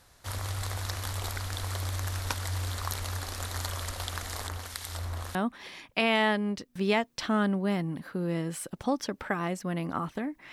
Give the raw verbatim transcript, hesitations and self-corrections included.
And Viet Thanh Nguyen, who is a Pulitzer Prize-winning author.